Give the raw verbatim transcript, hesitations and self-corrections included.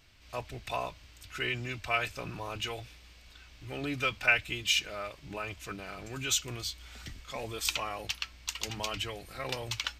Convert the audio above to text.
up will pop, create a new Python module. I'm going to leave the package uh, blank for now. We're just going to call this file or module hello